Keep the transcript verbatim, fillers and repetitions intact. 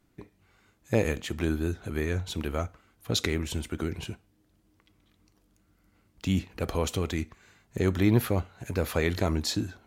er alt jo blevet ved at være, som det var fra skabelsens begyndelse. De, der påstår det, er jo blinde for, at der fra ældgammel tid